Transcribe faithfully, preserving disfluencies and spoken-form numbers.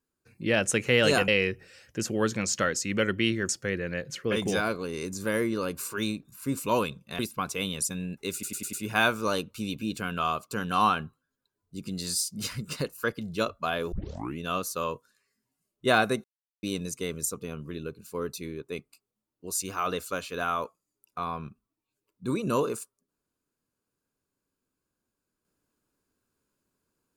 Yeah, it's like, hey, like, yeah. hey, this war is going to start, so you better be here to participate in it. It's really exactly. cool. Exactly. It's very, like, free free flowing and pretty spontaneous. And if, if, if you have, like, PvP turned off, turned on, you can just get freaking jumped by, you know? So, yeah, I think PvP in this game is something I'm really looking forward to. I think we'll see how they flesh it out. Um, do we know if